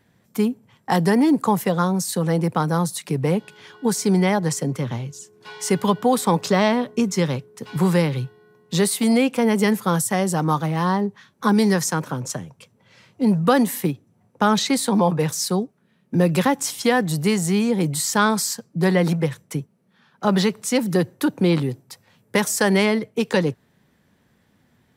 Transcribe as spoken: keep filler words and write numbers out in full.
T a donné une conférence sur l'indépendance du Québec au séminaire de Sainte-Thérèse. Ses propos sont clairs et directs, vous verrez. Je suis née canadienne-française à Montréal en mille neuf cent trente-cinq. Une bonne fée, penchée sur mon berceau, me gratifia du désir et du sens de la liberté, objectif de toutes mes luttes, personnelles et collectives.